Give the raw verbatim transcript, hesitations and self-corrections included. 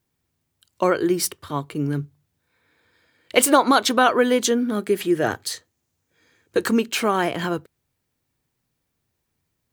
Or at least parking them. It's not much about religion, I'll give you that. But can we try and have a